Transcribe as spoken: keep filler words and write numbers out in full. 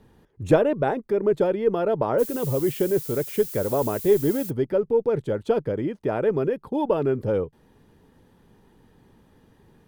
જ્યારે બેંક કર્મચારીએ મારા બાળકના ભવિષ્યને સુરક્ષિત કરવા માટે વિવિધ વિકલ્પો પર ચર્ચા કરી ત્યારે મને ખૂબ આનંદ થયો.